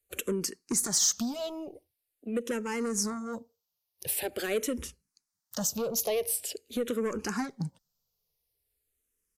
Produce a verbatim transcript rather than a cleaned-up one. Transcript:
Und ist das Spielen mittlerweile so verbreitet, dass wir uns da jetzt hier drüber unterhalten?